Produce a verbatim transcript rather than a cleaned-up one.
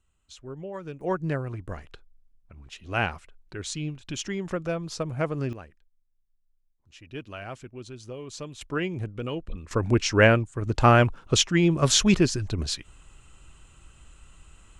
were more than ordinarily bright, and when she laughed, there seemed to stream from them some heavenly light. When she did laugh, it was as though some spring had been opened, from which ran for the time a stream of sweetest intimacy.